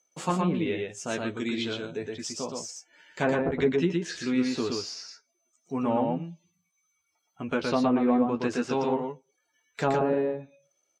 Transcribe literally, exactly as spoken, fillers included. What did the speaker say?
o familie să aibă grijă de Hristos, care a pregătit lui Iisus un om în persoana lui Ioan Botezătorul, care